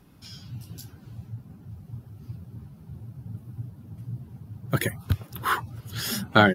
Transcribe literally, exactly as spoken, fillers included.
Okay. All right.